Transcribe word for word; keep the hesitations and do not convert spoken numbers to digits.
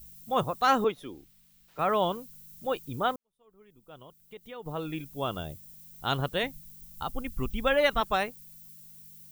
মই হতাশ হৈছোঁ কাৰণ মই ইমান বছৰ ধৰি দোকানত কেতিয়াও ভাল ডিল পোৱা নাই, আনহাতে আপুনি প্ৰতিবাৰেই এটা পায়।